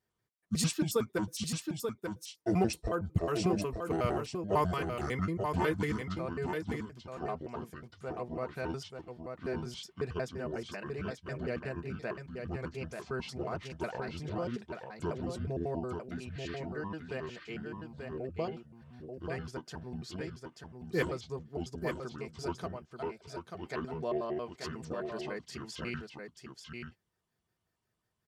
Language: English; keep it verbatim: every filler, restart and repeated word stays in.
It just feels like that's just feels like that's almost part and parcel of uh, wildlife gaming. Wildlife gaming. The problem I think that of what that is that of what that is it has no identity. It has the identity that in the identity that first launched that I was that was more more than a than open. Things that took loose, things that took loose. It was the was the one for me. Because it come on for me. Because it come get the love of getting workers right team speed, right team speed.